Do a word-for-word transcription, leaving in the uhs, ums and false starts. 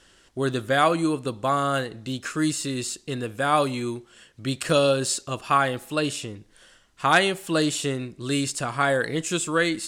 where the value of the bond decreases in the value because of high inflation. High inflation leads to higher interest rates,